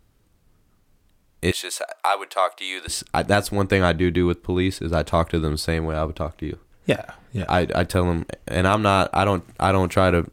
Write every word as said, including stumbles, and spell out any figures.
It's just, I would talk to you. This I, that's one thing I do do with police is I talk to them the same way I would talk to you. Yeah, yeah. I, I tell them, and I'm not, I don't, I don't try to